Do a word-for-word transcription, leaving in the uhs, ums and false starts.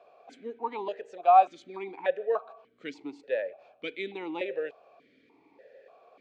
We're going to look at some guys this morning that had to work Christmas Day, but in their labor,